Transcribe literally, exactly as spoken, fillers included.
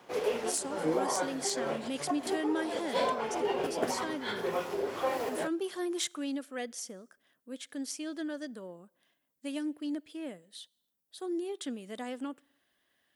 The soft rustling sound makes me turn my head towards the opposite side of the room, and from behind a screen of red silk, which concealed another door, the young queen appears, so near to me that I have not